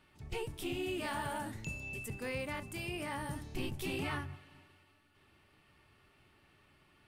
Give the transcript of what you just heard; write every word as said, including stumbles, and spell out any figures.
Pekia, it's a great idea. Pekia.